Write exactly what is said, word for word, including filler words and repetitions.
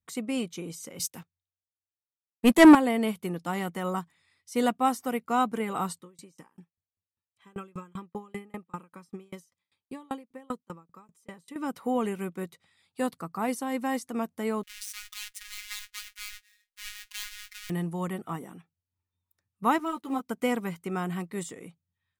yksi Bee Geesseistä. Pitemmälle en ehtinyt ajatella, sillä pastori Gabriel astui sisään. Hän oli vanhanpuolinen parkas mies, jolla oli pelottava katse ja syvät huolirypyt, jotka kai sai väistämättä joutua vuoden ajan. Vaivautumatta tervehtimään hän kysyi,